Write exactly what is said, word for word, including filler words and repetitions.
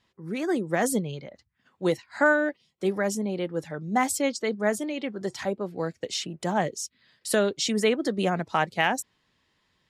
really resonated with her. They resonated with her message. They resonated with the type of work that she does. So she was able to be on a podcast.